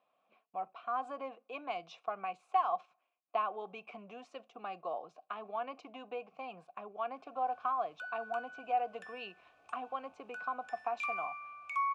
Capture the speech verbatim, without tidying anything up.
more positive image for myself that will be conducive to my goals. I wanted to do big things. I wanted to go to college. I wanted to get a degree. I wanted to become a professional.